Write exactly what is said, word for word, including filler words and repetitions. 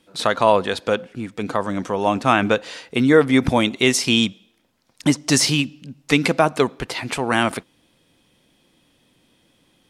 psychologist, but you've been covering him for a long time. But in your viewpoint, is he, is, does he think about the potential ramifications